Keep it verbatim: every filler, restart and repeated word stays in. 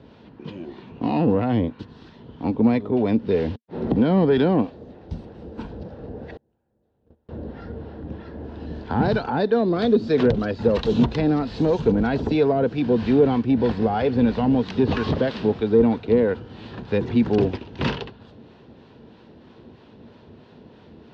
All right. Uncle Michael went there. No, they don't. I don't, I don't mind a cigarette myself, but you cannot smoke them. And I see a lot of people do it on people's lives, and it's almost disrespectful because they don't care that people